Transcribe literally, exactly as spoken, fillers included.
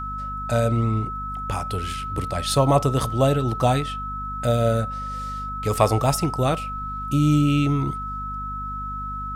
Um, pá, atores brutais. Só a malta da Reboleira, locais, uh, que ele faz um casting, claro, e...